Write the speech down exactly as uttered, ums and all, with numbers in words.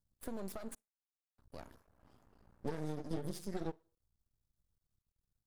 fünfundzwanzig. Ja. Ja, je, je wichtiger